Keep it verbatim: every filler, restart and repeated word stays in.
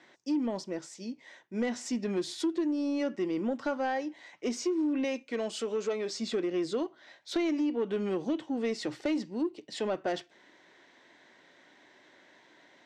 Immense merci. Merci de me soutenir, d'aimer mon travail. Et si vous voulez que l'on se rejoigne aussi sur les réseaux, soyez libre de me retrouver sur Facebook, sur ma page